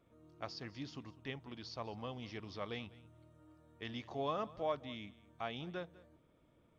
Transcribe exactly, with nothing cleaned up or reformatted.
a serviço do Templo de Salomão em Jerusalém. Elicoam pode ainda